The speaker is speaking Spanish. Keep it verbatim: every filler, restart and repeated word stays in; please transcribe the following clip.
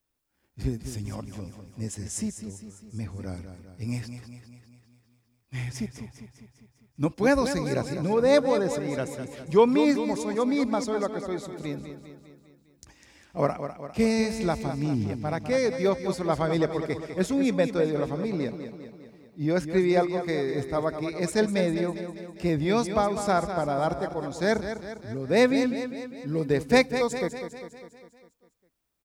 Señor, yo necesito mejorar en esto. Necesito. No puedo seguir así, no debo de seguir así. Yo mismo soy, yo misma soy lo que estoy sufriendo. Ahora, ¿qué es la familia? ¿Para qué Dios puso la familia? Porque es un invento de Dios la familia. Y yo escribí algo que estaba aquí. Es el medio que Dios va a usar para darte a conocer lo débil, los defectos que